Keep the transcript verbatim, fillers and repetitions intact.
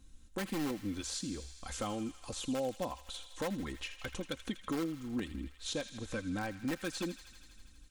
Breaking open the seal, I found a small box, from which I took a thick gold ring set with a magnificent